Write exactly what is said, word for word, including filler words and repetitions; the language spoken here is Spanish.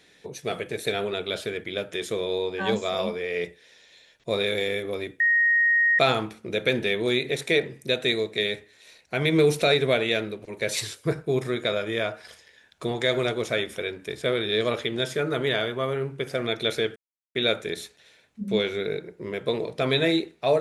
O si me apetece en alguna clase de pilates o de Ah, yoga o sí. de, o de body pump, depende. Voy, es que ya te digo que a mí me gusta ir variando porque así no me aburro y cada día como que hago una cosa diferente. ¿Sabes? Yo llego al gimnasio, anda, mira, hoy va a empezar una clase de pilates. Ujú. Pues eh, me pongo. También hay ahora.